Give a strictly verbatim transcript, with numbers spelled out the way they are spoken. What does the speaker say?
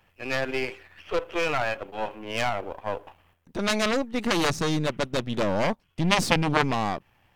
နည်းနည်းလေးဆွတ်သွင်းလာတဲ့သဘောမြင်ရတာပေါ့ဟုတ်တနင်္ဂနွေပြစ်ခတ်ရစရေးနဲ့ပတ်သက်ပြီးတော့ဒီနေ့ဆွေးနွေးပွဲမှာ